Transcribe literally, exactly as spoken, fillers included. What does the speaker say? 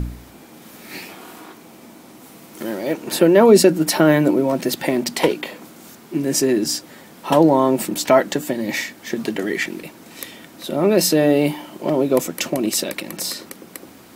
Alright, so now we set the time that we want this pan to take. And this is how long from start to finish should the duration be. So I'm going to say, why don't we go for twenty seconds.